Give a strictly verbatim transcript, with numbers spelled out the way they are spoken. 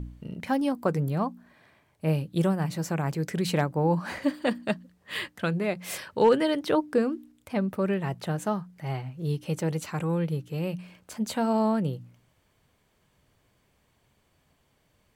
편이었거든요. 예, 일어나셔서 라디오 들으시라고. 그런데 오늘은 조금 템포를 낮춰서 네, 이 계절에 잘 어울리게 천천히